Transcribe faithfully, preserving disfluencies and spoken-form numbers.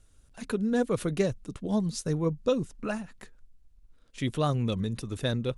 I could never forget that once they were both black." She flung them into the fender